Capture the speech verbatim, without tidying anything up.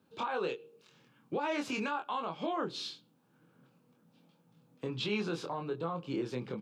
Pilate, why is he not on a horse? And Jesus on the donkey is in complete